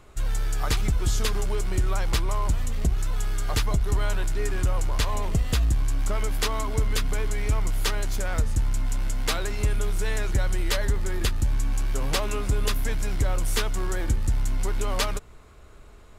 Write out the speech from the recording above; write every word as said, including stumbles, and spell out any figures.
I keep a shooter with me like Malone. I fuck around and did it on my own. Coming forward with me, baby, I'm a franchise. Molly in them Zans got me aggravated. The hundreds and the fifties got them separated. Put the hundreds